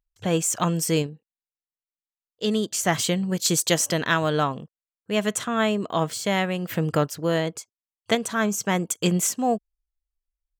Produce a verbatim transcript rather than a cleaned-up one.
place on Zoom. In each session, which is just an hour long, we have a time of sharing from God's Word, then time spent in small